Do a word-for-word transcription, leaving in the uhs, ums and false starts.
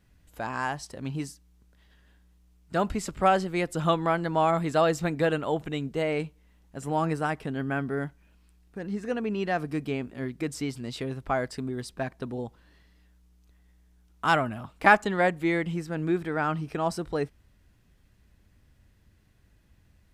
fast. I mean, he's don't be surprised if he gets a home run tomorrow. He's always been good on opening day, as long as I can remember. But he's gonna be need to have a good game or a good season this year. The Pirates gonna be respectable. I don't know. Captain Redbeard, he's been moved around. He can also play